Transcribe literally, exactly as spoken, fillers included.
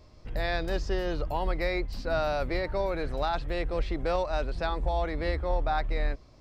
And this is Alma Gates' uh, vehicle. It is the last vehicle she built as a sound quality vehicle back in